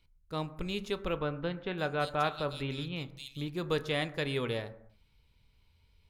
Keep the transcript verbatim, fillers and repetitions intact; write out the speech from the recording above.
Company च प्रबंधन च लगातार तब्दीलियें मिगी बेचैन करी ओड़ेआ ऐ।